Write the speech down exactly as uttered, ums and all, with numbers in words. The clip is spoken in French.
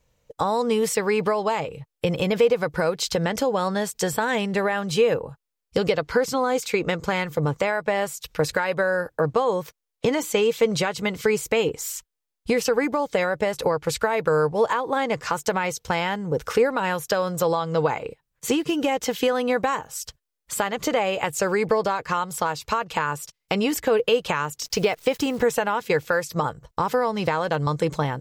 All new Cerebral Way, an innovative approach to mental wellness designed around you. You'll get a personalized treatment plan from a therapist, prescriber, or both in a safe and judgment-free space. Your Cerebral therapist or prescriber will outline a customized plan with clear milestones along the way, so you can get to feeling your best. Sign up today at Cerebral.com slash podcast and use code ACAST to get fifteen percent off your first month. Offer only valid on monthly plans.